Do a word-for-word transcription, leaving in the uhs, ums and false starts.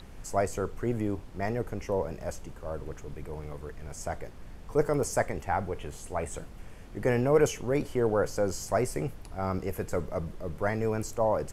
Slicer, Preview, Manual Control, and S D card, which we'll be going over in a second. Click on the second tab, which is Slicer. You're going to notice right here where it says Slicing, um, if it's a, a, a brand new install, it's